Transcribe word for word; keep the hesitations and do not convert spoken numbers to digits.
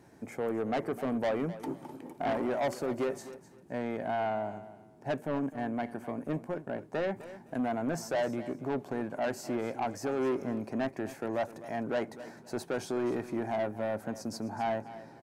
Control your microphone volume. Uh, you also get a uh, headphone and microphone input right there. And then on this side, you get gold-plated R C A auxiliary in connectors for left and right. So especially if you have, uh, for instance, some high